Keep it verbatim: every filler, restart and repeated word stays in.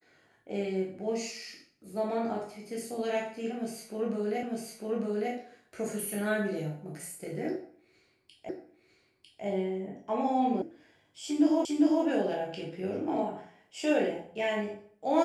e, boş zaman aktivitesi olarak değil ama sporu böyle ama sporu böyle profesyonel bile yapmak istedim. E, ama olmadı. Şimdi, şimdi hobi olarak yapıyorum ama şöyle yani o